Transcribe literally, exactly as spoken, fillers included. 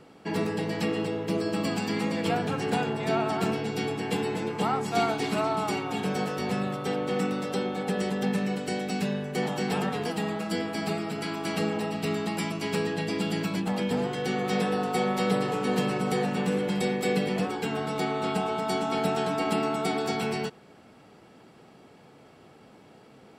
la nostalgia más allá.